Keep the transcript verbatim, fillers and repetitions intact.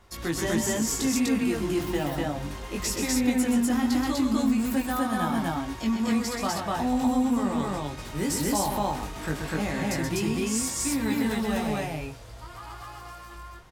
Presents Studio Film. Experience its magical movie phenomenon embraced by all the world. This fall, prepare to be spirited away.